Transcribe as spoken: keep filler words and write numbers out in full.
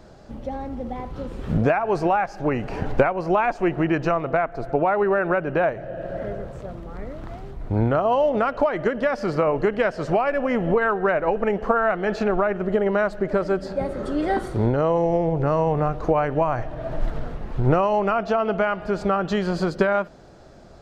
John the Baptist. That was last week. That was last week we did John the Baptist. But why are we wearing red today? Because it's a martyr day? No, not quite. Good guesses though. Good guesses. Why do we wear red? Opening prayer, I mentioned it right at the beginning of Mass because it's... Death of Jesus? No, no, not quite. Why? No, not John the Baptist, not Jesus' death.